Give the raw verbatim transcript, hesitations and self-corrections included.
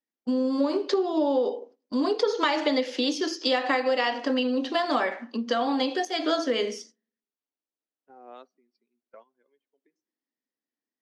muito... muitos mais benefícios e a carga horária também muito menor. Então, nem pensei duas vezes. Ah, sim, sim. Então, realmente compensa.